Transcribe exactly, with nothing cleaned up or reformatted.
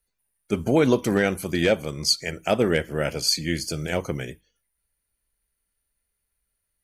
The boy looked around for the ovens and other apparatus used in alchemy.